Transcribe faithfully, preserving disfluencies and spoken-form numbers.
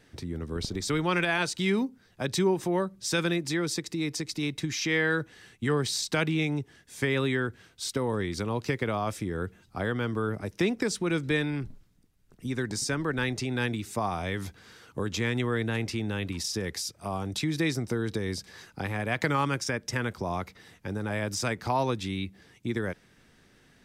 to university. So we wanted to ask you at two oh four, seven eight zero, six eight six eight to share your studying failure stories. And I'll kick it off here. I remember, I think this would have been either December nineteen ninety-five or January nineteen ninety-six. On Tuesdays and Thursdays, I had economics at ten o'clock, and then I had psychology either at